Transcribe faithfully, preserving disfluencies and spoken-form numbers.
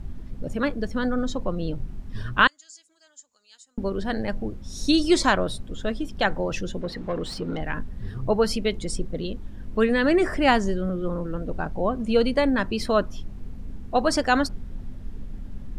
Το θέμα, το θέμα είναι το νοσοκομείο. Mm-hmm. Αν ζωσεύουμε τα νοσοκομεία μπορούσαν να έχουν χίλιους αρρώστους, όχι διακόσιους όπως μπορούν σήμερα, mm-hmm. όπως είπε και εσύ πριν, μπορεί να μην χρειάζεται τον ούλον το κακό, διότι ήταν να πεις ότι όπως έκαμε